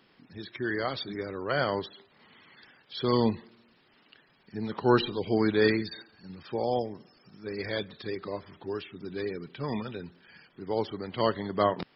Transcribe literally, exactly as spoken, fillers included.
his curiosity got aroused. So in the course of the holy days in the fall, they had to take off, of course, for the Day of Atonement. And we've also been talking about